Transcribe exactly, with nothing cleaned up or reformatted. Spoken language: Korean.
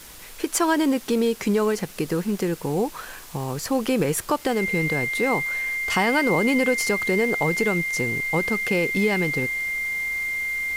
휘청하는 느낌이 균형을 잡기도 힘들고 어, 속이 메스껍다는 표현도 하죠. 다양한 원인으로 지적되는 어지럼증 어떻게 이해하면 될까요?